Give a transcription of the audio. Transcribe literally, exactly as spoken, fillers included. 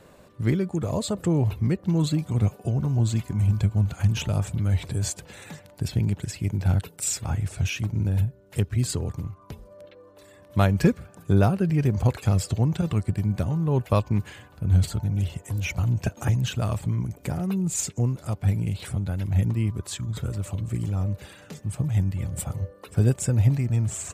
Wähle gut aus, ob du mit Musik oder ohne Musik im Hintergrund einschlafen möchtest. Deswegen gibt es jeden Tag zwei verschiedene Episoden. Mein Tipp: Lade dir den Podcast runter, drücke den Download-Button, dann hörst du nämlich entspannt einschlafen, ganz unabhängig von deinem Handy bzw. vom W L A N und vom Handyempfang. Versetz dein Handy in den